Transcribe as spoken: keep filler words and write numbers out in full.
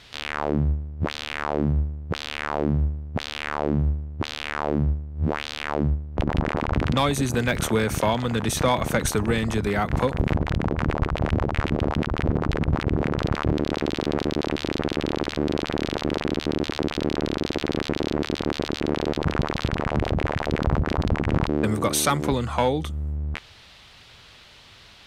Noise is the next waveform, and the distort affects the range of the output. Then we've got sample and hold.